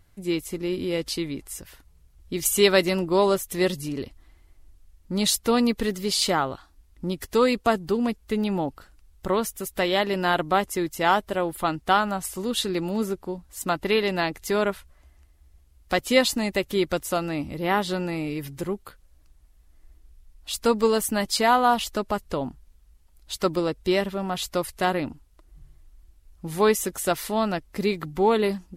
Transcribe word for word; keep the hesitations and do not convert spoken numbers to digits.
свидетелей и очевидцев. И все в один голос твердили: ничто не предвещало, никто и подумать-то не мог. Просто стояли на Арбате у театра, у фонтана, слушали музыку, смотрели на актеров. Потешные такие пацаны, ряженые, и вдруг... Что было сначала, а что потом? Что было первым, а что вторым? Вой саксофона, крик боли,